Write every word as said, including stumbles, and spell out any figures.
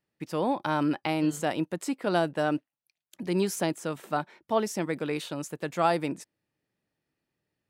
um, and mm. uh, in particular the the new sets of uh, policy and regulations that are driving